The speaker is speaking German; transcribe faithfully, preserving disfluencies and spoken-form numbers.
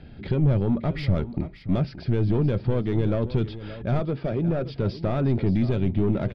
Krim herum abschalten. Musks Version der Vorgänge lautet, er habe verhindert, dass Starlink in dieser Region aktiv